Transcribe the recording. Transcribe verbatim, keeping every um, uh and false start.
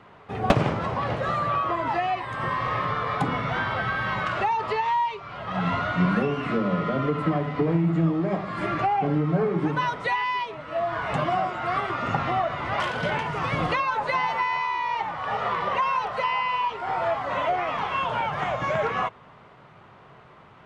That looks like blades and left from the American. Come on, Jay! Come on, go, Jaden! Go, Jay!